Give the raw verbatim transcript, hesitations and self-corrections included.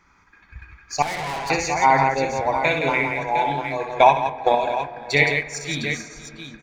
Side hatches at the water line form a dock for jet skis.